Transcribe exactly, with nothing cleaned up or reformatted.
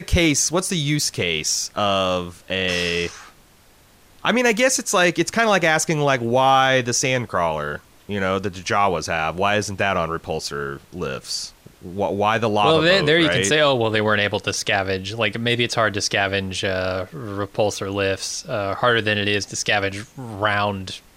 case? What's the use case of a? I mean, I guess it's like it's kind of like asking like why the Sandcrawler, you know, that the Jawas have. Why isn't that on repulsor lifts? Why the lava Well, then, boat, there you right? can say, oh, well, they weren't able to scavenge. Like, maybe it's hard to scavenge uh, repulsor lifts, uh, harder than it is to scavenge round